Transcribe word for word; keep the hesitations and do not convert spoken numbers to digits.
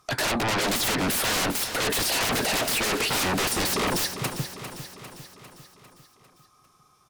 A company registered in France purchased Habitat's European businesses.